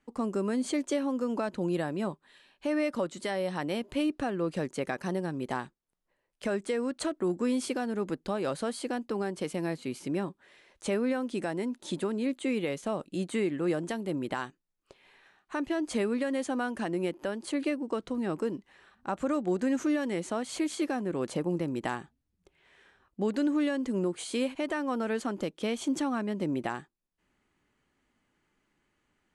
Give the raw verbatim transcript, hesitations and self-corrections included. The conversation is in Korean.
헌금은 실제 헌금과 동일하며 해외 거주자에 한해 페이팔로 결제가 가능합니다. 결제 후 첫 로그인 시간으로부터 여섯 시간 동안 재생할 수 있으며 재훈련 기간은 기존 일주일에서 이주일로 연장됩니다. 한편 재훈련에서만 가능했던 칠 개국어 통역은 앞으로 모든 훈련에서 실시간으로 제공됩니다. 모든 훈련 등록 시 해당 언어를 선택해 신청하면 됩니다.